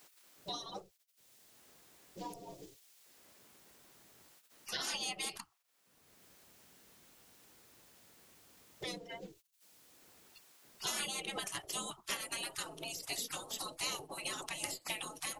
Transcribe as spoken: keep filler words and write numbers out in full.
ये भी मतलब जो अलग अलग कंपनीज के स्टॉक्स होते हैं वो यहाँ पे लिस्टेड होते हैं,